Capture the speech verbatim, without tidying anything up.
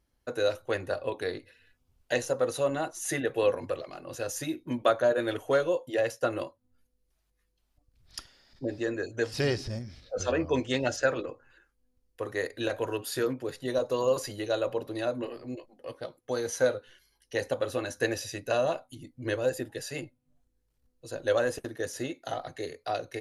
te das cuenta, ok, a esta persona sí le puedo romper la mano, o sea, sí va a caer en el juego y a esta no, ¿me entiendes? De- Sí, sí, saben pero con quién hacerlo, porque la corrupción pues llega a todos y llega la oportunidad, no- no- o sea, puede ser que esta persona esté necesitada y me va a decir que sí. O sea, le va a decir que sí a, a que, a que